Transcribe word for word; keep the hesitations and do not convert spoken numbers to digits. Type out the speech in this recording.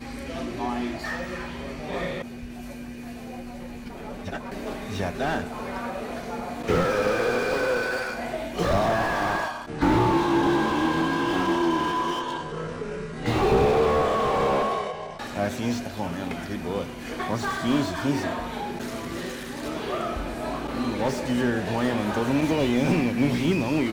Já tá? Ah, quinze tá comendo, de boa. Nossa, quinze, quinze. Nossa, que vergonha, mano. Todo mundo olhando. Não ri, não.